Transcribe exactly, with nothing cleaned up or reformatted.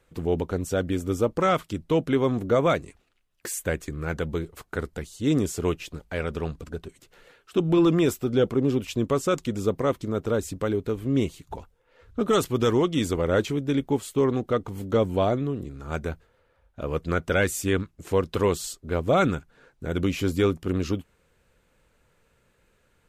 В оба конца без дозаправки топливом в Гаване. Кстати, надо бы в Картахене срочно аэродром подготовить, чтобы было место для промежуточной посадки и дозаправки на трассе полета в Мехико. Как раз по дороге и заворачивать далеко в сторону, как в Гавану, не надо. А вот на трассе Форт-Росс-Гавана надо бы еще сделать промежуток.